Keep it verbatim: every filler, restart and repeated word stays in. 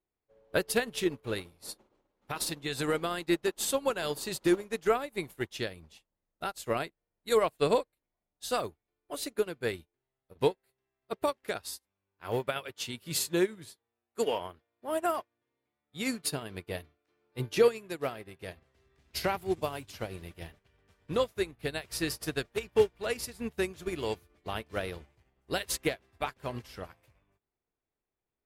Attention please. Passengers are reminded that someone else is doing the driving for a change. That's right, you're off the hook. So, what's it going to be? A book? A podcast? How about a cheeky snooze? Go on, why not? You time again. Enjoying the ride again. Travel by train again. Nothing connects us to the people, places and things we love like rail. Let's get back on track.